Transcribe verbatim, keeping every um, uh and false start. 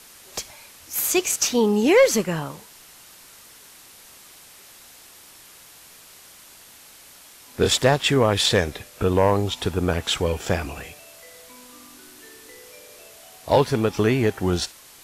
Sixteen years ago. The statue I sent belongs to the Maxwell family. Ultimately, it was